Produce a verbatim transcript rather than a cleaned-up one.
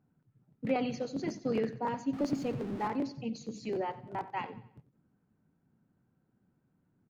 Realizó sus estudios básicos y secundarios en su ciudad natal.